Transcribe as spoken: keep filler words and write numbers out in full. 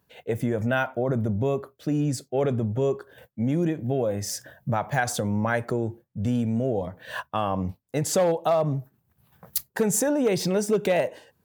If you have not ordered the book, please order the book, Muted Voice by Pastor Michael D. Moore. Um, and so um, conciliation, let's look at